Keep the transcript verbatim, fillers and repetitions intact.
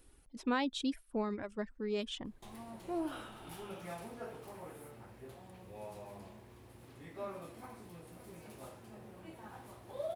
It's my chief form of recreation.